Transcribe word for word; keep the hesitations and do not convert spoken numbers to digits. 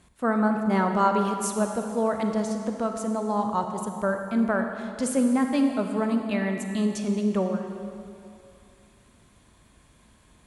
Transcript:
For a month now, Bobby had swept the floor and dusted the books in the law office of Bert and Bert, to say nothing of running errands and tending door.